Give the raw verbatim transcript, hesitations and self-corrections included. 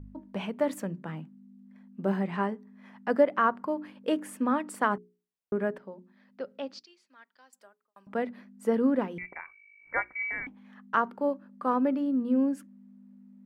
बेहतर सुन पाएं। बहरहाल, अगर आपको एक स्मार्ट साथी की ज़रूरत हो तो H T Smartcast dot com पर ज़रूर आइएगा। आपको कॉमेडी, न्यूज़